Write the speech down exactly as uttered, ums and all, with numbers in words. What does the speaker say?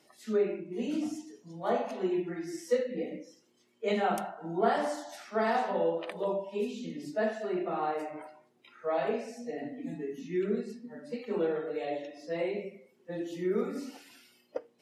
to a least likely recipient in a less traveled location, especially by Christ and even the Jews, particularly, I should say, the Jews.